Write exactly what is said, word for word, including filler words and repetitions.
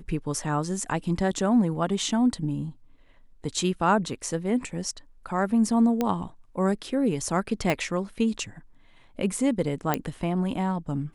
people's houses, I can touch only what is shown to me. The chief objects of interest, carvings on the wall, or a curious architectural feature, exhibited like the family album.